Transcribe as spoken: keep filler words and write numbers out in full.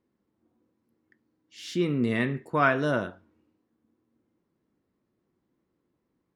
新年快乐！